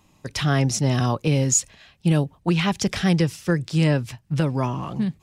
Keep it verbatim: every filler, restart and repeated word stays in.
times now is, you know, we have to kind of forgive the wrong. Hmm.